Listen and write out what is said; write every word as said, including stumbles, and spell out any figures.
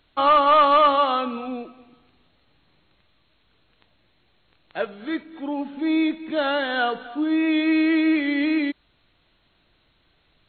الذكر فيك يصير